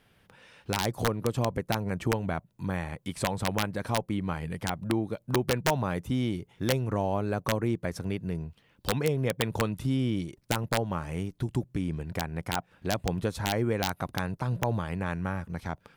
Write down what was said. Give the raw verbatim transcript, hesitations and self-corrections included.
หลายคนก็ชอบไปตั้งกันช่วงแบบแหมอีก สองสาม วันจะเข้าปีใหม่นะครับดูดูเป็นเป้าหมายที่เร่งร้อนแล้วก็รีบไปสักนิดนึงผมเองเนี่ยเป็นคนที่ตั้งเป้าหมายทุกๆปีเหมือนกันนะครับแล้วผมจะใช้เวลากับการตั้งเป้าหมายนานมากนะครับ